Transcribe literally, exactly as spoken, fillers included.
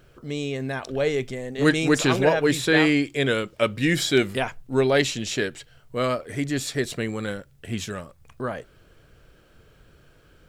me in that way again. It which, means which is what we see down- in a abusive yeah. relationships. Well, he just hits me when uh, he's drunk. Right.